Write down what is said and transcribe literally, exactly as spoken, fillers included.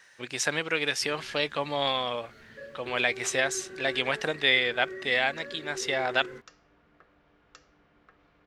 Porque quizá mi progresión fue como como la que seas, la que muestran de Darth de Anakin hacia Darth